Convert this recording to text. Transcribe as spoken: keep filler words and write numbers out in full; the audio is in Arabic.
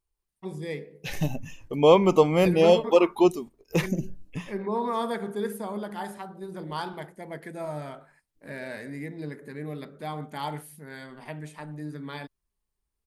ازاي؟ المهم طمني، ايه اخبار المهم الكتب؟ المهم انا كنت لسه اقول لك عايز حد ينزل معاه المكتبه كده. آه، نجيب لنا كتابين ولا بتاع، وانت عارف آه، ما بحبش حد ينزل معايا.